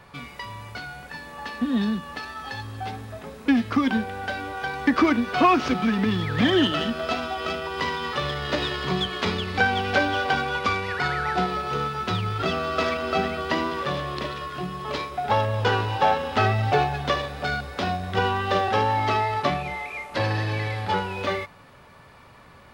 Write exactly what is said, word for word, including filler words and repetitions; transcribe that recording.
He... He couldn't... He couldn't possibly mean me.